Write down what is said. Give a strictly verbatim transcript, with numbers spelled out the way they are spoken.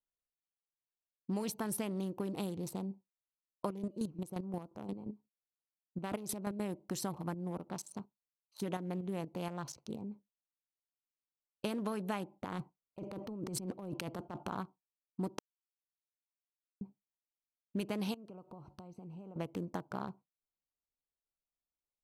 Muistan sen niin kuin eilisen. Olin ihmisen muotoinen. Värisevä möykky sohvan nurkassa, sydämen lyöntejä laskien. En voi väittää, että tuntisin oikeata tapaa, mutta miten henkilökohtaisen helvetin takaa